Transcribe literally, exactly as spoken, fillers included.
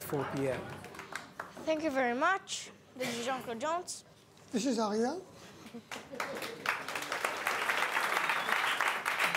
four p m Thank you very much. This is Jean-Claude Jones. This is Aria.